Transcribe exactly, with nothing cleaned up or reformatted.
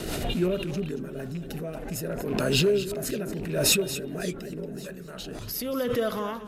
Il y aura toujours des maladies qui, va, qui seront contagieuses parce que la population est énorme dans les marchés. Sur le terrain,